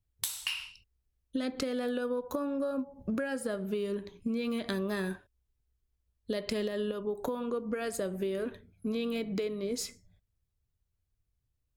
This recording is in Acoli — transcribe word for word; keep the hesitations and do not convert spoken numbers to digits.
Latela lobo Congo Brazzaville nyinge ang'a? Latela lobo Congo Brazzaville nyinge Denis